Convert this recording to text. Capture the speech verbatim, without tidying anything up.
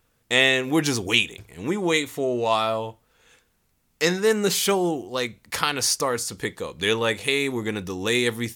And we're just waiting. And we wait for a while. And then the show, like, kind of starts to pick up. They're like, hey, we're going to delay everything.